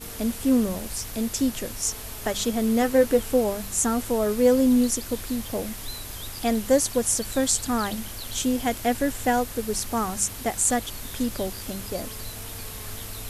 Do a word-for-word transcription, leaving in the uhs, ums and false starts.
and funerals and teachers, but she had never before sung for a really musical people. And this was the first time she had ever felt the response that such people can give.